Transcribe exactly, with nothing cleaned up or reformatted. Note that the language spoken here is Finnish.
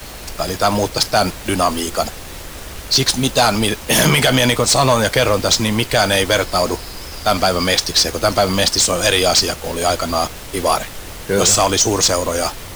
Eli tämä muuttaisi tämän dynamiikan. Siksi mitään, minkä minä niin sanon ja kerron tässä, niin mikään ei vertaudu tämän päivän mestikseen, kun tämän päivän mestissä on eri asia kuin oli aikanaan Ivari, Kyllä. jossa oli suurseuroja